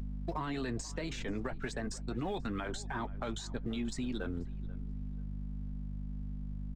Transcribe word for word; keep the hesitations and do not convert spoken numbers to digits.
Island Station represents the northernmost outpost of New Zealand.